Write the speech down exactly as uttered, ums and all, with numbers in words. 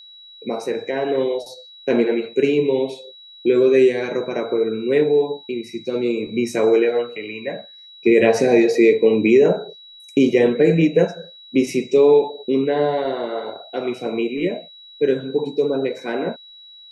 más cercanos, también a mis primos. Luego de ahí agarro para Pueblo Nuevo y visito a mi bisabuela Evangelina, que gracias a Dios sigue con vida. Y ya en Pailitas visito una, a mi familia, pero es un poquito más lejana.